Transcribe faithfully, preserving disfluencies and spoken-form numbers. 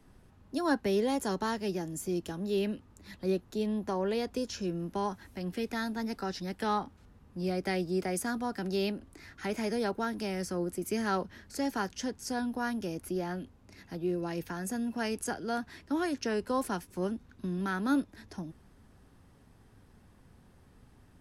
因為俾呢酒吧嘅人士感染，你亦見到呢一啲傳播並非單單一個傳一個，而係第二、第三波感染。喺睇到有關嘅數字之後，需發出相關嘅指引，例如違反新規則啦，咁可以最高罰款五萬蚊同